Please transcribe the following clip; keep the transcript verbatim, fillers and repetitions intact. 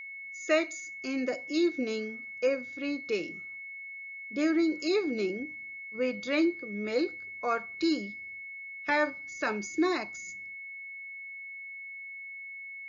sets in the evening every day. During evening, we drink milk or tea, have some snacks,